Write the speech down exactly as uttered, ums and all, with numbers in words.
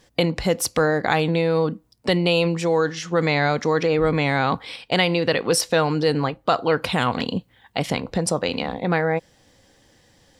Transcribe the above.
in Pittsburgh, I knew the name George Romero, George A. Romero, and I knew that it was filmed in like Butler County, I think, Pennsylvania. Am I right?